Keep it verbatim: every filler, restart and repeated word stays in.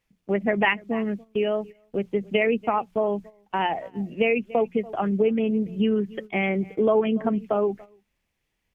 with her backbone of steel, with this very thoughtful, uh, very focused on women, youth, and low-income folks.